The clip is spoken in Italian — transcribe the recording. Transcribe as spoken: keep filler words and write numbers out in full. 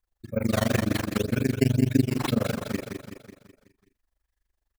parlare di